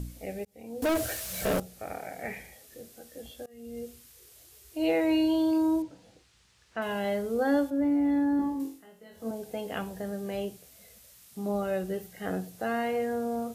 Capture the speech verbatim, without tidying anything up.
everything looks so far. See if I can show you earrings. I love them. I definitely think I'm gonna make more of this kind of style.